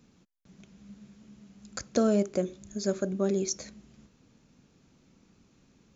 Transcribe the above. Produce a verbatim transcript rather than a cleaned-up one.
кто это за футболист